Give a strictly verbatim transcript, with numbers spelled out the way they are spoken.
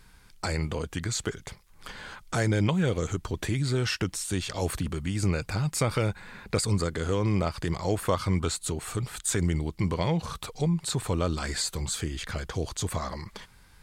Eindeutiges Bild. Eine neuere Hypothese stützt sich auf die bewiesene Tatsache, dass unser Gehirn nach dem Aufwachen bis zu fünfzehn Minuten braucht, um zu voller Leistungsfähigkeit hochzufahren.